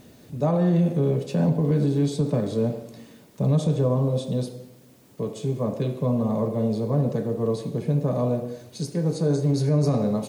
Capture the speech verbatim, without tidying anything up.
Dalej y, chciałem powiedzieć jeszcze tak, że ta nasza działalność nie spoczywa tylko na organizowaniu takiego Gorowskiego Święta, ale wszystkiego, co jest z nim związane.